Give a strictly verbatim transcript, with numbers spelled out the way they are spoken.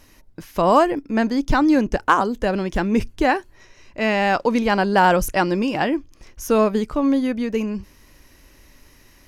för, men vi kan ju inte allt, även om vi kan mycket, eh, och vill gärna lära oss ännu mer. Så vi kommer ju bjuda in